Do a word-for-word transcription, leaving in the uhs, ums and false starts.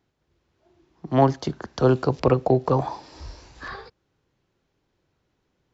мультик только про кукол